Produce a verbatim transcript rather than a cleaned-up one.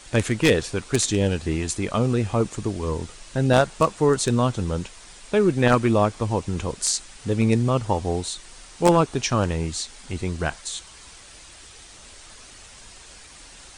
They forget that Christianity is the only hope for the world, and that, but for its enlightenment, they would now be like the Hottentots, living in mud hovels, or like the Chinese, eating rats.